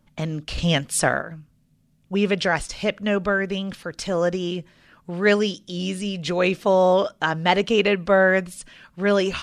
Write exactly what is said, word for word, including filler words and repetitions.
and cancer. We've addressed hypnobirthing, fertility, really easy, joyful, uh, medicated births, really